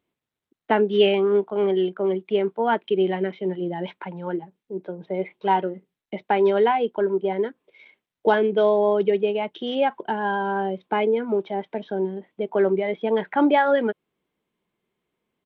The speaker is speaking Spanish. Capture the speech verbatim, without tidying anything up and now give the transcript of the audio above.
también con el, con el tiempo adquirí la nacionalidad española. Entonces, claro, española y colombiana. Cuando yo llegué aquí a, a España, muchas personas de Colombia decían, has cambiado demasiado.